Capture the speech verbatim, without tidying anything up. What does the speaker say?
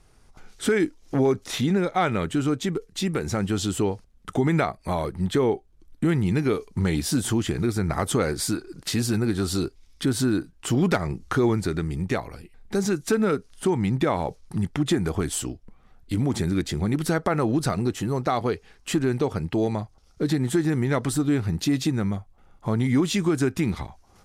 所以我提那个案呢、哦，就是说基本基本上就是说国民党啊、哦，你就因为你那个美式初选那个是拿出来是，其实那个就是就是阻挡柯文哲的民调了。但是真的做民调哦，你不见得会输。以目前这个情况，你不是还办了五场那个群众大会，去的人都很多吗？而且你最近的民调不是都很接近的吗？好，你游戏规则定好，